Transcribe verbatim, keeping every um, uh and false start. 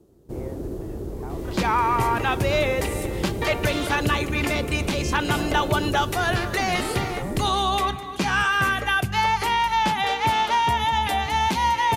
Cannabis, it brings a nightly meditation on the wonderful bliss. Good cannabis.